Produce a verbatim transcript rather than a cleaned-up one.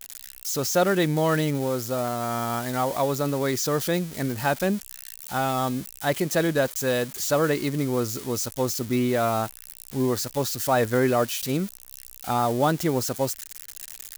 So Saturday morning was, uh, you know, I was on the way surfing and it happened. Um, I can tell you that uh, Saturday evening was, was supposed to be, uh, we were supposed to fly a very large team. Uh, one team was supposed to